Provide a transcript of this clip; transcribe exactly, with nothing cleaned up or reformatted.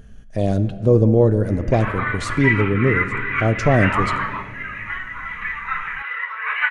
And, though the mortar and the placard were speedily removed, our triumph was